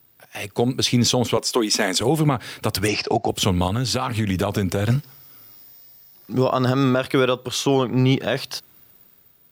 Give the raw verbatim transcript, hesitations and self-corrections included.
Hij komt misschien soms wat stoïcijns over, maar dat weegt ook op zo'n man. Hè. Zagen jullie dat intern? Ja, aan hem merken wij dat persoonlijk niet echt.